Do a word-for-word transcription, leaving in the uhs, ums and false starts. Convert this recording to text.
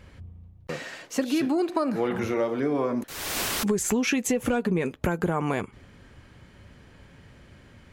Сергей Бунтман. Ольга Журавлева. Вы слушаете фрагмент программы.